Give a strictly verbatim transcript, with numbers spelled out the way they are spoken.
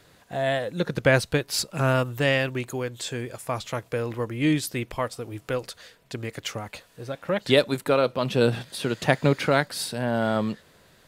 uh, look at the best bits, and then we go into a fast track build where we use the parts that we've built to make a track. Is that correct? Yeah, we've got a bunch of sort of techno tracks. Um,